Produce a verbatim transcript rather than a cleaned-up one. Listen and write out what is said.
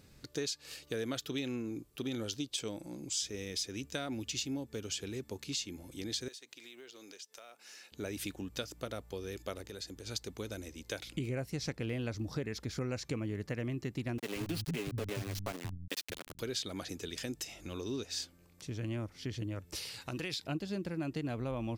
Y además tú bien, tú bien lo has dicho, se, se edita muchísimo pero se lee poquísimo, y en ese desequilibrio es donde está la dificultad para poder para que las empresas te puedan editar. Y gracias a que leen las mujeres, que son las que mayoritariamente tiran de la industria editorial en España. Es que la mujer es la más inteligente, no lo dudes. Sí, señor, sí, señor. Andrés, antes de entrar en antena hablábamos